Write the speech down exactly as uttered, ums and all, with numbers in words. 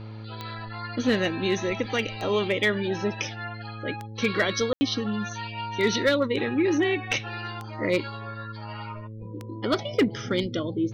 Listen to that music. It's like elevator music. Like, congratulations. Here's your elevator music. Right. I love how you can print all these